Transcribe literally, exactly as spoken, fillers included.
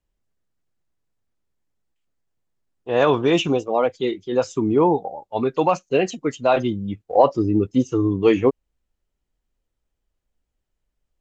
É, eu vejo mesmo, a hora que, que ele assumiu, aumentou bastante a quantidade de fotos e notícias dos dois jogos.